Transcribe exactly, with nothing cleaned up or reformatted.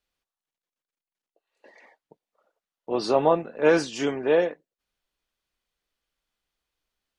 O zaman ez cümle